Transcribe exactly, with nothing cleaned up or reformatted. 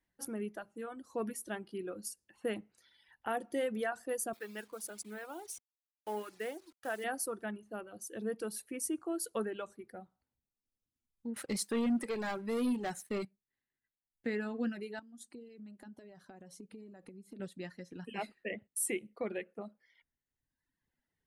meditación, hobbies tranquilos. C. Arte, viajes, aprender cosas nuevas. O D. Tareas organizadas, retos físicos o de lógica. Uf, estoy entre la B y la C. Pero bueno, digamos que me encanta viajar, así que la que dice los viajes, la C. La C, sí, correcto.